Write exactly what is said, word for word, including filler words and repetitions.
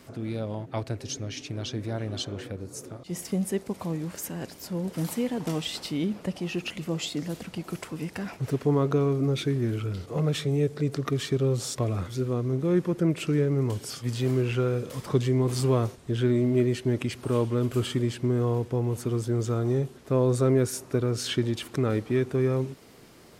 Decyduje o autentyczności naszej wiary i naszego świadectwa. Jest więcej pokoju w sercu, więcej radości, takiej życzliwości dla drugiego człowieka. To pomaga w naszej wierze. Ona się nie tli, tylko się rozpala. Wzywamy Go i potem czujemy moc. Widzimy, że odchodzimy od zła. Jeżeli mieliśmy jakiś problem, prosiliśmy o pomoc, rozwiązanie, to zamiast teraz siedzieć w knajpie, to ja